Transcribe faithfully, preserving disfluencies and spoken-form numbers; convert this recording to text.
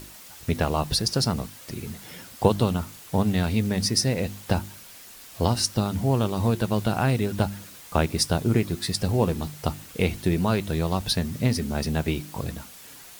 mitä lapsesta sanottiin. Kotona onnea himmensi se, että lastaan huolella hoitavalta äidiltä kaikista yrityksistä huolimatta ehtyi maito jo lapsen ensimmäisinä viikkoina.